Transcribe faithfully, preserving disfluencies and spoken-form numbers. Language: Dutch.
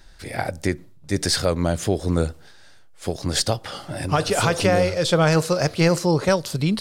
Ja, dit, dit is gewoon mijn volgende, volgende stap. En had je, had volgende... jij, zeg maar, heel veel, heb je heel veel geld verdiend